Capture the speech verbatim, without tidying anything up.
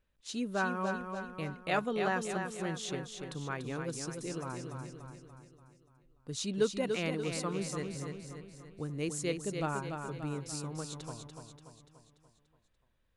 She vowed an everlasting friendship to my younger sister Eliza. But she looked at Annie with some resentment when they said goodbye for being so much taught.